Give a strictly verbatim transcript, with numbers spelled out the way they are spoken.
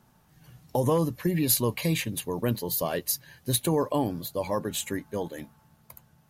Although the previous locations were rental sites, the store owns the Harvard Street building.